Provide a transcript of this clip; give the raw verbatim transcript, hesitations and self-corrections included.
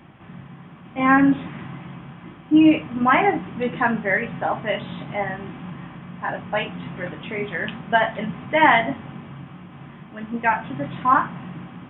And he might have become very selfish and had a fight for the treasure, but instead, when he got to the top,